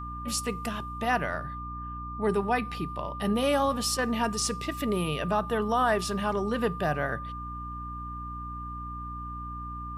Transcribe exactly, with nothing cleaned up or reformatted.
that got better were the white people. And they all of a sudden had this epiphany about their lives and how to live it better.